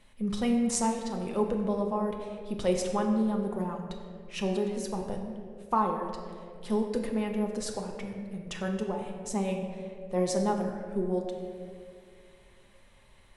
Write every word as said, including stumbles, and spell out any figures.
In plain sight on the open boulevard, he placed one knee on the ground, shouldered his weapon, fired, killed the commander of the squadron, and turned away, saying, "There's another who will do."